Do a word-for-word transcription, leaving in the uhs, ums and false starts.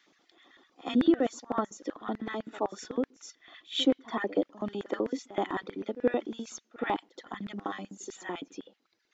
Any response to online falsehoods should target only those that are deliberately spread to undermine society.